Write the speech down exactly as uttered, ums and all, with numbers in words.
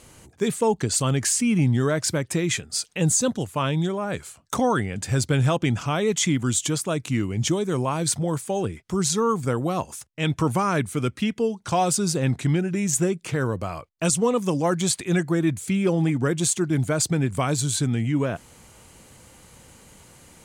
They focus on exceeding your expectations and simplifying your life. Corient has been helping high achievers just like you enjoy their lives more fully, preserve their wealth, and provide for the people, causes, and communities they care about. As one of the largest integrated fee-only registered investment advisors in the U S